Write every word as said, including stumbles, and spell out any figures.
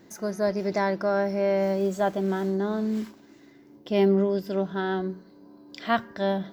سپاسگزاری به درگاه ایزد منان که امروز رو هم حق